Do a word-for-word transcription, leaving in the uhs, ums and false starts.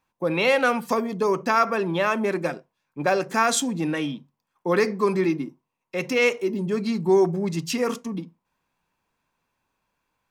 ko nenam fawi dow tabal nyamirgal ngal kasuji nayi o reggodiri ɗi ete eɗi jogi goobuji certuɗi.